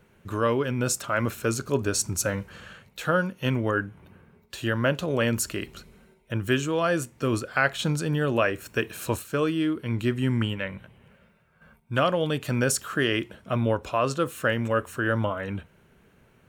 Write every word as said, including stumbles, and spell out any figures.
grow in this time of physical distancing, turn inward to your mental landscape and visualize those actions in your life that fulfill you and give you meaning. Not only can this create a more positive framework for your mind,